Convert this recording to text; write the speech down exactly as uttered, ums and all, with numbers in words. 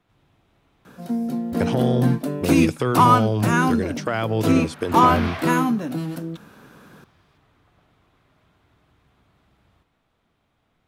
At home, maybe a third home. Pounding. They're going to travel. They're going to spend time. Pounding.